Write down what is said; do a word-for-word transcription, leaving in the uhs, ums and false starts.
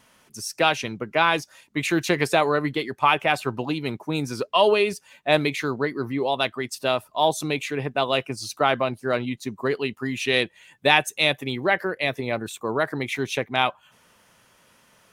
discussion. But guys, make sure to check us out wherever you get your podcast for Believe in Queens as always, and make sure to rate, review, all that great stuff. Also make sure to hit that like and subscribe button here on YouTube. Greatly appreciate it. That's Anthony Recker, Anthony underscore Recker. Make sure to check him out